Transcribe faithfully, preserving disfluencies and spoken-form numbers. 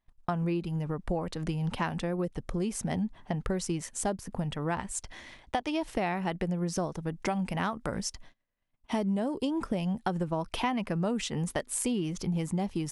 On reading the report of the encounter with the policeman and Percy's subsequent arrest, that the affair had been the result of a drunken outburst, had no inkling of the volcanic emotions that seethed in his nephew's